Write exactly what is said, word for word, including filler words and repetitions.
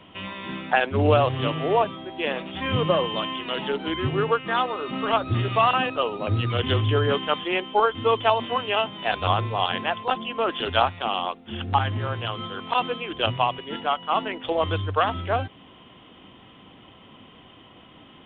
And welcome once again to the Lucky Mojo Hoodoo Rework Hour, brought to you by the Lucky Mojo Curio Company in Forestville, California, and online at lucky mojo dot com. I'm your announcer, Papa Newt of Papa Newt dot com in Columbus, Nebraska.